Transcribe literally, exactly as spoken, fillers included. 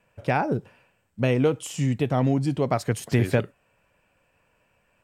local, ben là, tu t'es en maudit, toi, parce que tu t'es c'est fait... Sûr.